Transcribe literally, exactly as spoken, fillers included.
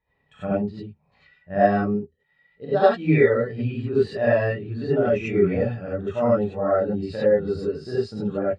twenty. Um, that year, he, he was uh, he was in Nigeria, uh, returning to Ireland. He served as assistant director